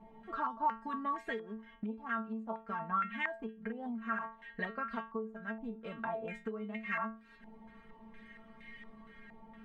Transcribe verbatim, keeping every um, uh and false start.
ขอขอบคุณหนังสือนิทานอีสปก่อนนอนห้าสิบเรื่องค่ะแล้วก็ขอบคุณสำนักพิมพ์ เอ็ม ไอ เอส ด้วยนะคะ